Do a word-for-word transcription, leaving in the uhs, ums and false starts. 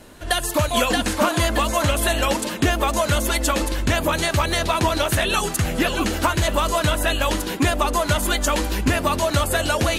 That's gone, yo, I'm never gonna sell out, never gonna switch out, never, never, never gonna sell out, yo, I'm never gonna sell out, never gonna switch out, never gonna sell away.